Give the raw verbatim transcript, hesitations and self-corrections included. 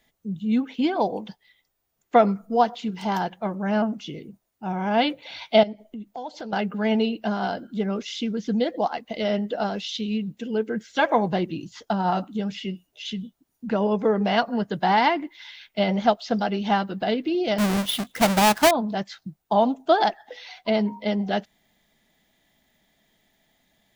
you healed from what you had around you. All right. And also my granny, uh, you know, she was a midwife, and uh, she delivered several babies. Uh, you know, she, she'd go over a mountain with a bag and help somebody have a baby, and she'd come back home. That's on foot. And, and that's